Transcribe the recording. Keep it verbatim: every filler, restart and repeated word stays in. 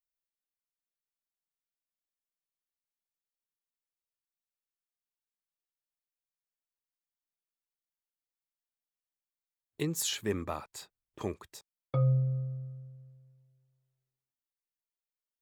Ins Schwimmbad. Punkt.